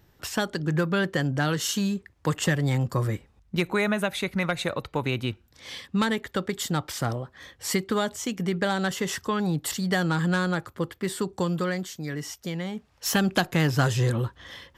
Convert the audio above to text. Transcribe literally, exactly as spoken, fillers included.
psat, kdo byl ten další po Černěnkovi. Děkujeme za všechny vaše odpovědi. Marek Topič napsal: situaci, kdy byla naše školní třída nahnána k podpisu kondolenční listiny, jsem také zažil.